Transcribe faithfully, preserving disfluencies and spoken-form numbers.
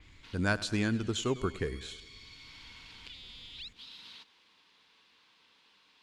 And that's the end of the Soper case.